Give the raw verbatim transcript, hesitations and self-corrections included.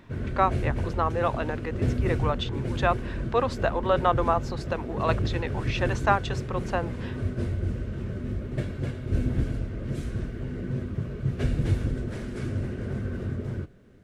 Jak oznámil Energetický regulační úřad, poroste od ledna domácnostem u elektřiny o šedesát šest procent.